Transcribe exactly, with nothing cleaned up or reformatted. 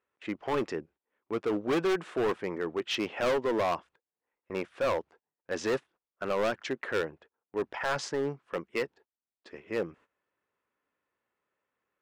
She pointed with a withered forefinger which she held aloft, and he felt as if an electric current were passing from it to him.